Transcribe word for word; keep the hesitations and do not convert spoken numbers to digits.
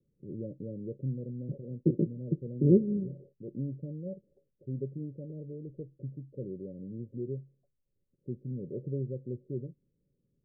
Yani, yani yakınlarından falan çekimler falan ve insanlar, kıyıdaki insanlar böyle çok küçük kalıyordu yani yüzleri çekilmiyordu. O kadar uzaklaşıyordu.